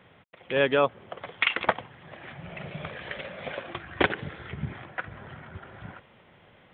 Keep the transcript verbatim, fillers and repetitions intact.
Yeah, go.